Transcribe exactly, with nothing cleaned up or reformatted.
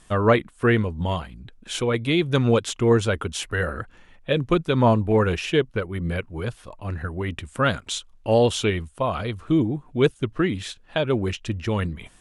a right frame of mind, so I gave them what stores I could spare and put them on board a ship that we met with on her way to France, all save five who, with the priest, had a wish to join me.